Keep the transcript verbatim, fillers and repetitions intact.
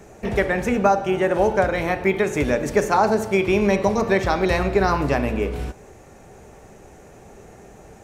Captaincy की बात की जाए तो वो कर रहे हैं पीटर सीलर। इसके साथ इसकी टीम में कौन कौन प्लेयर शामिल हैं उनके नाम हम जानेंगे।